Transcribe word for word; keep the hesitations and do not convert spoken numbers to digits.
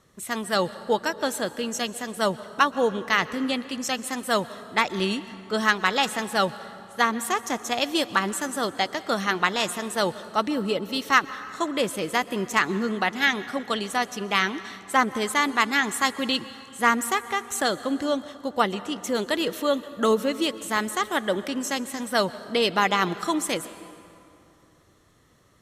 Xăng dầu của các cơ sở kinh doanh xăng dầu, bao gồm cả thương nhân kinh doanh xăng dầu, đại lý, cửa hàng bán lẻ xăng dầu. Giám sát chặt chẽ việc bán xăng dầu tại các cửa hàng bán lẻ xăng dầu có biểu hiện vi phạm, không để xảy ra tình trạng ngừng bán hàng không có lý do chính đáng, giảm thời gian bán hàng sai quy định. Giám sát các sở công thương, cục quản lý thị trường các địa phương đối với việc giám sát hoạt động kinh doanh xăng dầu để bảo đảm không xảy ra